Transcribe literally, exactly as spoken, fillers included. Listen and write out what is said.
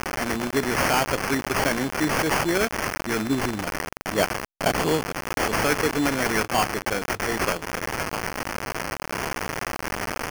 and then you give your stock a three percent increase this year, you're losing money. Yeah, absolutely. So start taking money out of your pocket to, to pay for it.